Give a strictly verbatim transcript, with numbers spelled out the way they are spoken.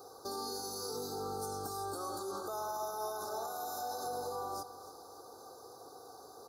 No goodbyes.